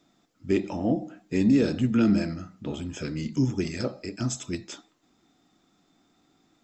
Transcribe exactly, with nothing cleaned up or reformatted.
Béhan est né à Dublin même, dans une famille ouvrière et instruite.